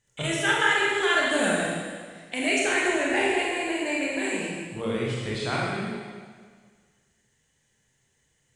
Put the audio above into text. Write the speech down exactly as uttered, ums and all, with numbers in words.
And somebody pull out a gun and they start doing bang, bang, bang, bang, bang, bang, bang. Well, they, they shot him.